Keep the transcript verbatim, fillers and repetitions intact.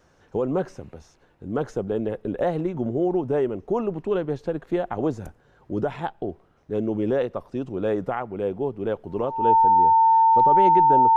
هو المكسب بس، المكسب لان الاهلي جمهوره دايما كل بطوله بيشترك فيها عاوزها، وده حقه لانه بيلاقي تخطيط ويلاقي تعب ويلاقي جهد ويلاقي قدرات ويلاقي فنيات. فطبيعي جدا ان